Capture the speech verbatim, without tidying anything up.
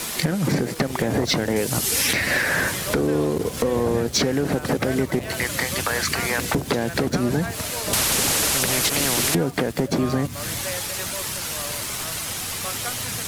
है ना, सिस्टम कैसे चढ़ेगा। तो चलो सबसे पहले देख लेते हैं कि भाई इसके लिए आपको क्या क्या चीज़ें भेजनी होंगी और क्या क्या चीज़ें